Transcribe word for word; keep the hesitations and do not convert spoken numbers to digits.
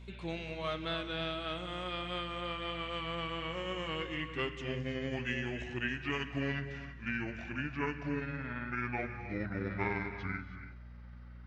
وملائكته ليخرجكم ليخرجكم من الظلمات